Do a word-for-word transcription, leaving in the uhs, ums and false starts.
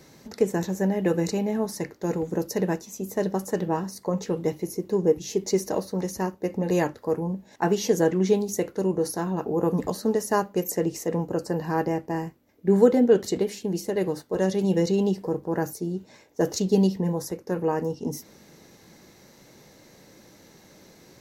Jednotky zařazené do veřejného sektoru v roce dva tisíce dvacet dva skončil v deficitu ve výši tři sta osmdesát pět miliard korun a výše zadlužení sektoru dosáhla úrovni osmdesát pět celá sedm procenta H D P. Důvodem byl především výsledek hospodaření veřejných korporací zatříděných mimo sektor vládních institucí.